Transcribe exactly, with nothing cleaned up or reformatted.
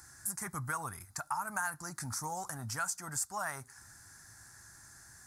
The capability to automatically control and adjust your display